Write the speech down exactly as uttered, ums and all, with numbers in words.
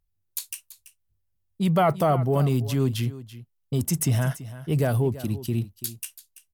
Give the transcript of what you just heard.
Ibe atọ abụọ na-eji oji, n'etiti ha ị ga-ahụ okirikiri.